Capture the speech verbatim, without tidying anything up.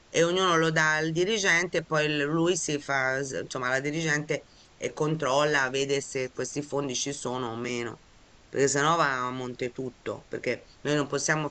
e ognuno lo dà al dirigente e poi lui si fa, insomma, la dirigente e controlla, vede se questi fondi ci sono o meno, perché sennò va a monte tutto, perché noi non possiamo